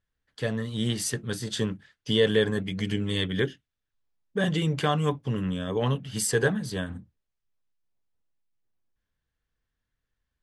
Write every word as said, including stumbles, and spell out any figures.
Kendini iyi hissetmesi için diğerlerine bir güdümleyebilir. Bence imkanı yok bunun ya. Onu hissedemez yani.